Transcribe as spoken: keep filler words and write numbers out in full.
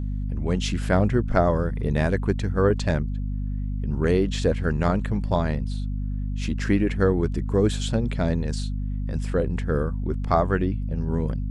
and when she found her power inadequate to her attempt, enraged at her non-compliance, she treated her with the grossest unkindness and threatened her with poverty and ruin.